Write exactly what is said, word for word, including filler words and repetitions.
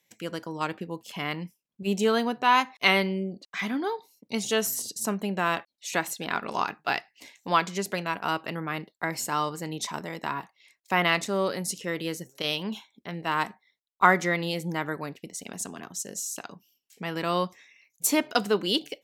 I feel like a lot of people can be dealing with that. And I don't know. It's just something that stressed me out a lot. But I want to just bring that up and remind ourselves and each other that financial insecurity is a thing and that our journey is never going to be the same as someone else's. So my little tip of the week,